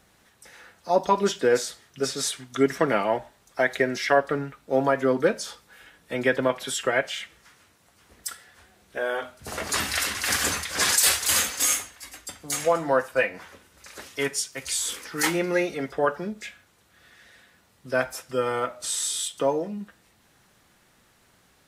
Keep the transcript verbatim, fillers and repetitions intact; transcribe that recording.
I'll publish this. This is good for now. I can sharpen all my drill bits and get them up to scratch. Uh, one more thing. It's extremely important that the stone